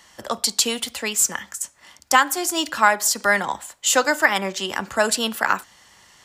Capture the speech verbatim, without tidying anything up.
with up to two to three snacks. Dancers need carbs to burn off, sugar for energy and protein for after.